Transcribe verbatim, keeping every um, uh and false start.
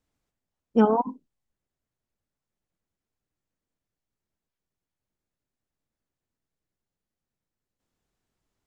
有。